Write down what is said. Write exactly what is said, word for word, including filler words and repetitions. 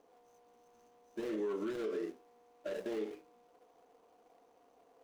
they were really, I think,